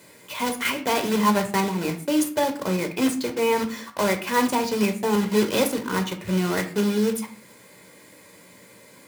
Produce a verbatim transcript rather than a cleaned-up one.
Because I bet you have a friend on your Facebook or your Instagram or a contact on your phone who is an entrepreneur who needs